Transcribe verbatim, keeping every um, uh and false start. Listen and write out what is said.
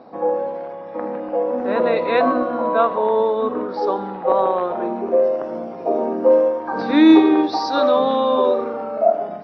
Elle är enda vår som varit tusen år